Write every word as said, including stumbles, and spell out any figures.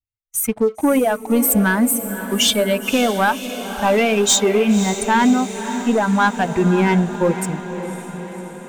Sikukuu ya Christmas husherekewa tarehe ishirini na tano kila mwaka duniani kote.